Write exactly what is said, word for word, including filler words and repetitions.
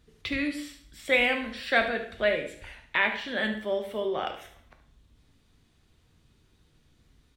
To Sam Shepard Plays Action and Full Full Love.